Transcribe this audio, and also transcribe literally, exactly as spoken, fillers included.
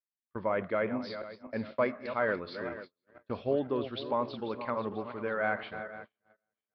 provide guidance, and fight tirelessly to hold those responsible accountable for their actions.